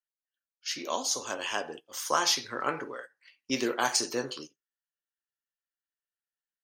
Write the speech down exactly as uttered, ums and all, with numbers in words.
She also had a habit of flashing her underwear, either accidentally